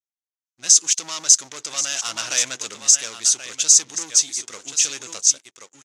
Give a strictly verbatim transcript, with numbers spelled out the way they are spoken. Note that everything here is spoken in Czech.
Dnes už to máme zkompletované a nahrajeme to do nízkého bisu pro časy budoucí i pro účely dotace.